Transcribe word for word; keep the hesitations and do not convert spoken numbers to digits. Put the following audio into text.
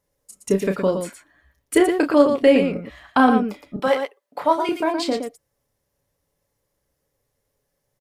difficult, difficult thing. Um, but quality friendships